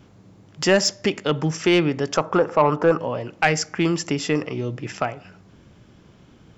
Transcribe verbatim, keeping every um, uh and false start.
Just pick a buffet with a chocolate fountain or an ice cream station and you'll be fine.